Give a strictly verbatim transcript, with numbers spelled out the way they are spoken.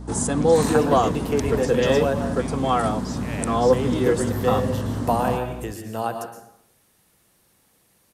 The symbol of your love for today, for tomorrow, and all of the years to come. Buying is not